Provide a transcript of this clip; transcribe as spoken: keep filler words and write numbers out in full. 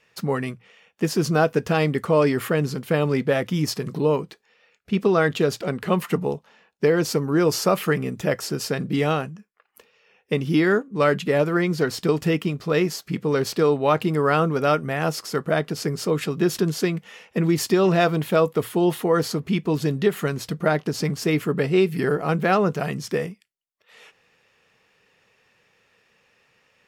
this morning, this is not the time to call your friends and family back east and gloat. People aren't just uncomfortable. There is some real suffering in Texas and beyond. And here, large gatherings are still taking place. People are still walking around without masks or practicing social distancing, and we still haven't felt the full force of people's indifference to practicing safer behavior on Valentine's Day.